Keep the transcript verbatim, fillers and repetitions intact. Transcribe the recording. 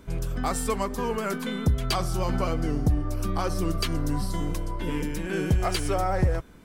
I saw my comment too. I saw my baby. I saw Timmy soon. I saw him.